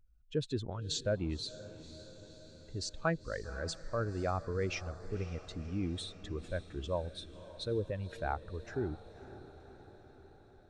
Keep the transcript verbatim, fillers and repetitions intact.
just as one studies his typewriter as part of the operation of putting it to use to effect results, so with any fact or truth.